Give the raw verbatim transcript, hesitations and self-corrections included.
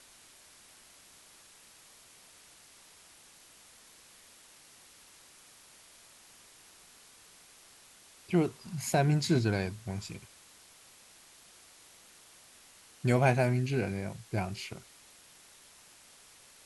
就是三明治之类的东西，牛排三明治那种这样吃。